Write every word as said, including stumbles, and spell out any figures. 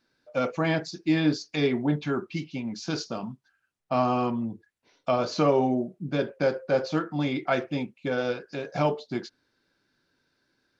uh, France is a winter peaking system. Um, uh, so that, that, that certainly, I think, uh, it helps to